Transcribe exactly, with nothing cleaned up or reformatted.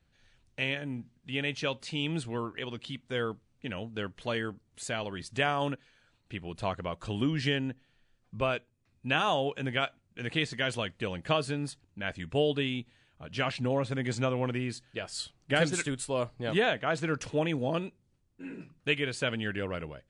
and the N H L teams were able to keep their, you know, their player salaries down. People would talk about collusion, but now in the guy, in the case of guys like Dylan Cousins, Matthew Boldy, uh, Josh Norris, I think is another one of these. Yes, guys Tim Stutzla. Yeah. yeah, guys that are twenty-one, they get a seven-year deal right away.